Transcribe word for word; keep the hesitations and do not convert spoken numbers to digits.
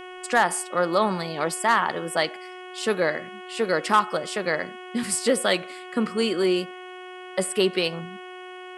stressed or lonely or sad. It was like sugar, sugar, chocolate, sugar. It was just like completely escaping